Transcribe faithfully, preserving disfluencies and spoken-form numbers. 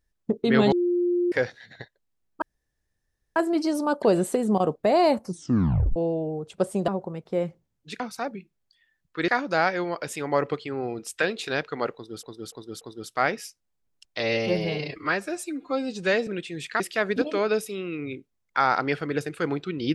Meu bom. Imagina. Mas me diz uma coisa, vocês moram perto? Sim. Ou, tipo assim, dá como é que é? De carro, sabe? Por isso carro dá. Eu, assim, eu moro um pouquinho distante, né? Porque eu moro com os meus, com os meus, com os meus, com os meus pais. É, Aham. mas, assim, coisa de dez minutinhos de carro. Isso que a vida E toda, assim, a, a minha família sempre foi muito unida.